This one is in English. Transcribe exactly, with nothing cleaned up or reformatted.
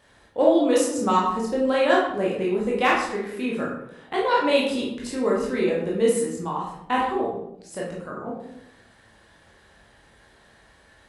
Old Missus Mop has been laid up lately with a gastric fever, and that may keep two or three of the Misses Moth at home," said the Colonel.